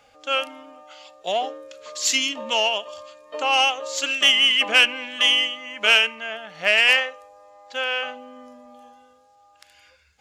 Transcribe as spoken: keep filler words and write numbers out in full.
Ob sie noch das Leben lieben hätten.